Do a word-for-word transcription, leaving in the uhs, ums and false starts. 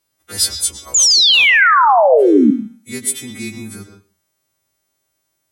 besser zum Ausdruck kommen. Jetzt hingegen wird